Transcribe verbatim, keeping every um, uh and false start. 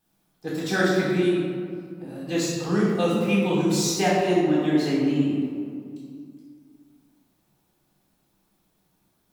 That the church could be uh, this group of people who step in when there's a need.